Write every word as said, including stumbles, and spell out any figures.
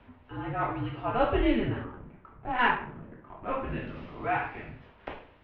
And I got really caught up in it, and then I got back, and I got caught up in it, and I go back, and